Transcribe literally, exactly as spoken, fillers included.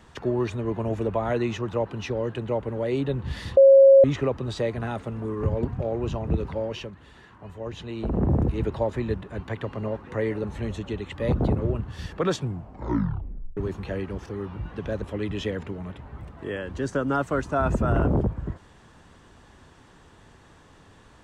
scores and they were going over the bar. These were dropping short and dropping wide, and these got up in the second half and we were all, always under the caution. Unfortunately, David Caulfield had, had picked up a knock prior to the influence that you'd expect, you know. And but listen, away from Kerryduff, they were the better, fully deserved to win it. Yeah, just on that first half. Uh...